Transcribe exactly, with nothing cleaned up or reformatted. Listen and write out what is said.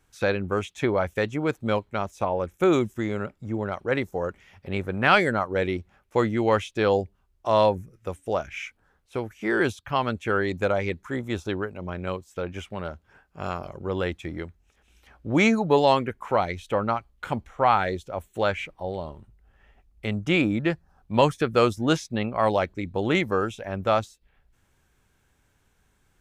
said in verse two, I fed you with milk, not solid food, for you, you were not ready for it. And even now you're not ready, for you are still of the flesh. So here is commentary that I had previously written in my notes that I just want to uh, relay to you. We who belong to Christ are not comprised of flesh alone. Indeed, most of those listening are likely believers, and thus